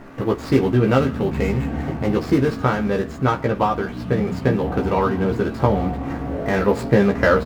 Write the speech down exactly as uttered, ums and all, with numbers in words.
But let's see, we'll do another tool change, and you'll see this time that it's not going to bother spinning the spindle because it already knows that it's homed, and it'll spin the carousel